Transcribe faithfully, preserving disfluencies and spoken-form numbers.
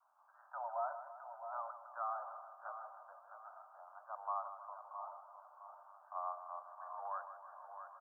Still alive? Still alive? No, he died. I got a lot of, a lot of, uh, reborn.